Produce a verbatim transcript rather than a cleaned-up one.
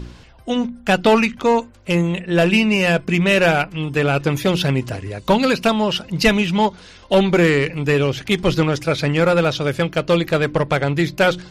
un católico en la línea primera de la atención sanitaria. Con él estamos ya mismo, hombre de los equipos de Nuestra Señora de la Asociación Católica de Propagandistas,